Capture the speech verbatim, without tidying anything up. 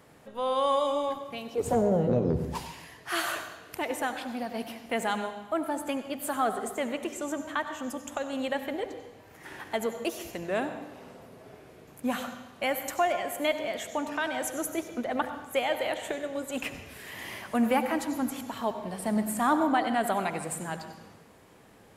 Wo? Thank you so much. Da ist er auch schon wieder weg, der Samo. Und was denkt ihr zu Hause? Ist der wirklich so sympathisch und so toll, wie ihn jeder findet? Also ich finde, ja, er ist toll, er ist nett, er ist spontan, er ist lustig und er macht sehr, sehr schöne Musik. Und wer kann schon von sich behaupten, dass er mit Samo mal in der Sauna gesessen hat?